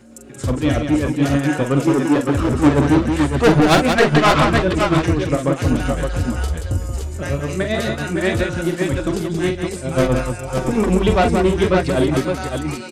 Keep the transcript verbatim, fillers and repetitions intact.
खबरें आती रहती हैं, खबर की होती है, तो हमारी मैं मैं ये कहता हूँ कि ये अपनी मामूली बात नहीं, ये बात जाली बस जाली